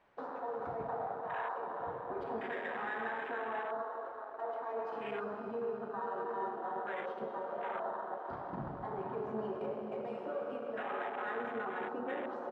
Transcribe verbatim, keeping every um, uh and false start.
which can hurt your arm not so well. I try to use the bottom as leverage to help it out. And it gives me, it, it makes it easier on my arms and on my fingers.